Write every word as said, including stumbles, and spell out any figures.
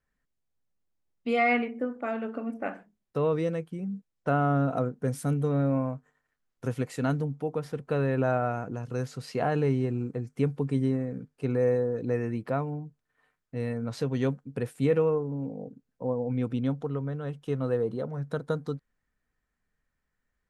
Bien, ¿y tú, Pablo, cómo estás? ¿Todo bien aquí? Estaba pensando, reflexionando un poco acerca de la- las redes sociales y el, el tiempo que, lle- que le, le dedicamos. Eh, no sé, pues yo prefiero, o, o mi opinión por lo menos es que no deberíamos estar tanto